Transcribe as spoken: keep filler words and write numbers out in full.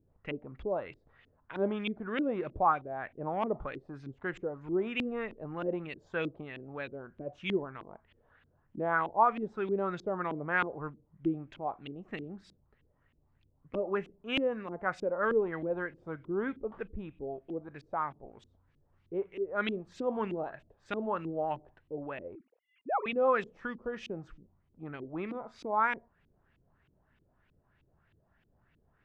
taken place. I mean, you could really apply that in a lot of places in Scripture of reading it and letting it soak in, whether that's you or not. Now, obviously, we know in the Sermon on the Mount we're being taught many things. But within, like I said earlier, whether it's the group of the people or the disciples, it, it, I mean, someone left. Someone walked away. We know as true Christians, you know, we might slack.